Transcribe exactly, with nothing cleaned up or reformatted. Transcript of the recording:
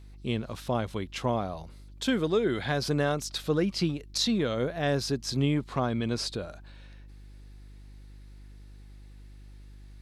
in a five-week trial. Tuvalu has announced Feleti Tio as its new Prime Minister.